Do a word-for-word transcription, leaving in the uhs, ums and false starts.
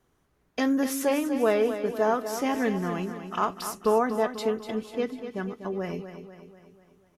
In the same way, without Saturn knowing, Ops bore Neptune and hid him away.